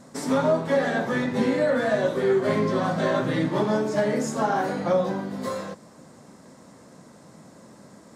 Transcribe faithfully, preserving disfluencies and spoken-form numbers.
Smoke every beer, every raindrop, every woman tastes like hope.